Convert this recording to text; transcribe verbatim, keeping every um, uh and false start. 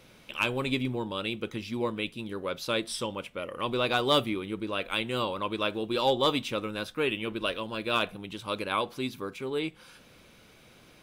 I want to give you more money because you are making your website so much better. And I'll be like, I love you. And you'll be like, I know. And I'll be like, well, we all love each other and that's great. And you'll be like, oh my God, can we just hug it out, please, virtually?